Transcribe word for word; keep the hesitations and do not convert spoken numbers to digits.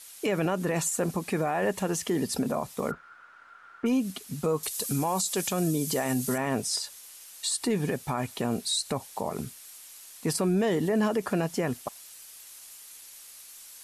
Även adressen på kuvertet hade skrivits med dator. Big Booked Masterton Media and Brands, Stureparken, Stockholm. Det som möjligen hade kunnat hjälpa